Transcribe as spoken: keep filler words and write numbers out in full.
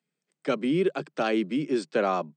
کبیر اکتئابی اضطراب